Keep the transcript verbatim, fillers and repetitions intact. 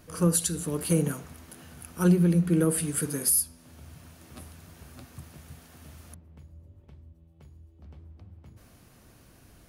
close to the volcano. I'll leave a link below for you for this.